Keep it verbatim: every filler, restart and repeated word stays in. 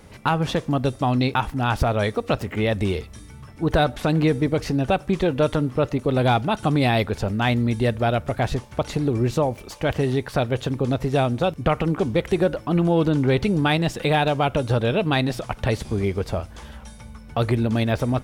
आवश्यक मद्दत पाउने आफ्नो आशा रहेको प्रतिक्रिया दिए। उता संघीय विपक्षी नेता पिटर डटन प्रतिको लगावमा कमी आएको छ। नाइन मिडियाद्वारा प्रकाशित पछिल्लो रिजल्भ स्ट्राटेजिक सर्वेक्षणको नतिजा अनुसार डटनको व्यक्तिगत अनुमोदन रेटिङ माइनस एघारबाट झरेर माइनस अठाइस पुगेको छ। अघिल्लो महिनासम्म